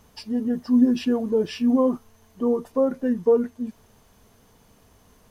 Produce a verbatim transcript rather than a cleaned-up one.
Czy nie czuje się na siłach do otwartej walki?